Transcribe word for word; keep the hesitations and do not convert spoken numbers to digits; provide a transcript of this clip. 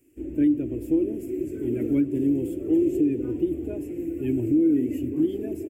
treinta personas, en la cual tenemos once deportistas, tenemos nueve disciplinas.